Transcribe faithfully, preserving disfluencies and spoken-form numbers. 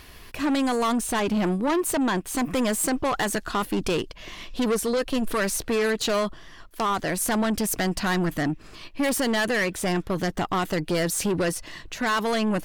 coming alongside him once a month, something as simple as a coffee date. He was looking for a spiritual father, someone to spend time with him. Here's another example that the author gives. He was traveling with